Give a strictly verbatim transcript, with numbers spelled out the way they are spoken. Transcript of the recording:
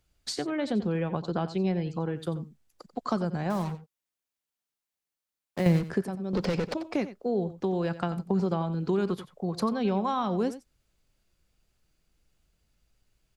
시뮬레이션 돌려가지고 나중에는 이거를 좀 극복하잖아요. 네, 그 장면도 되게 통쾌했고 또 약간 거기서 나오는 노래도 좋고 저는 영화 오에스티